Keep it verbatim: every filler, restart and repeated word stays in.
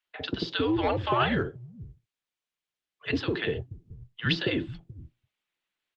to the stove on fire. It's okay. You're safe.